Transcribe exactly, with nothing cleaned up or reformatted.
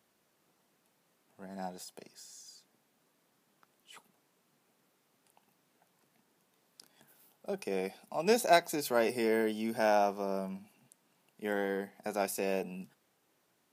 Ran out of space. Okay, on this axis right here, you have um, your, as I said,